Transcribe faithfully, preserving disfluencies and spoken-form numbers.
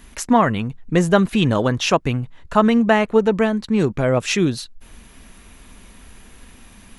Next morning, Miss Damfino went shopping, coming back with a brand new pair of shoes.